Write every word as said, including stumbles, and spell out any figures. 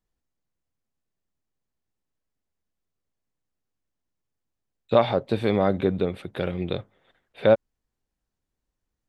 صح، اتفق معاك جدا في الكلام ده.